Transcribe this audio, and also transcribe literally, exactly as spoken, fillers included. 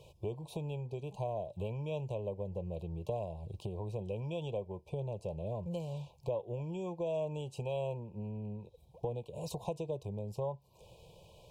외국 손님들이 다 냉면 달라고 한단 말입니다. 이렇게 거기서 냉면이라고 표현하잖아요. 네. 그러니까 옥류관이 지난 음, 번에 계속 화제가 되면서